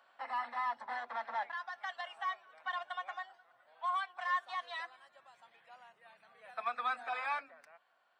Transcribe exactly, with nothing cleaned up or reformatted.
Tegangkan supaya teman-teman. Rapatkan barisan para teman-teman. Mohon perhatiannya. Teman-teman sekalian,